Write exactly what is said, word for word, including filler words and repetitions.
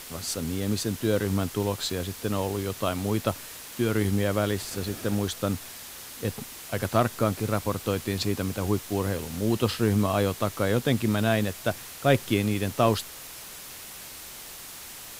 Niemisen työryhmän tuloksia, sitten on ollut jotain muita työryhmiä välissä. Sitten muistan, että aika tarkkaankin raportoitiin siitä, mitä huippu-urheilun muutosryhmä ajoi takaa. Jotenkin mä näin, että kaikkien niiden taustalla